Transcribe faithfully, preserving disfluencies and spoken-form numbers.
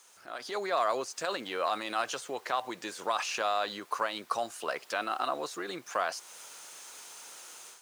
Uh, here we are. I was telling you, I mean, I just woke up with this Russia-Ukraine conflict, and, and I was really impressed.